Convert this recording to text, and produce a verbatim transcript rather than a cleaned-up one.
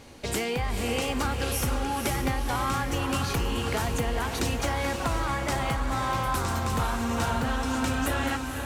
जय हे मधुसूदन कामिनी श्री गजलक्ष्मी जय पालय मां।